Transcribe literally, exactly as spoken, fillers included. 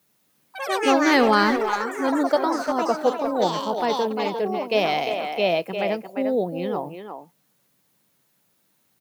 แล้วไงวะแล้วมึงก็ต้องคอยประคบประหงมเขาไปจนไงจนแก่แก่กันไปทั้งคู่อย่างนี้หรอ